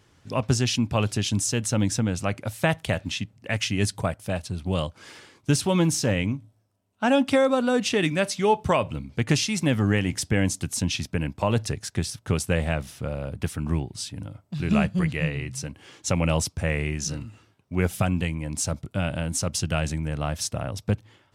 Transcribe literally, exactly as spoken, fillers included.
opposition politician said something similar. It's like a fat cat, and she actually is quite fat as well. This woman's saying, I don't care about load shedding. That's your problem, because she's never really experienced it since she's been in politics, because, of course, they have uh, different rules, you know, blue light brigades and someone else pays and we're funding and, sub, uh, and subsidizing their lifestyles. But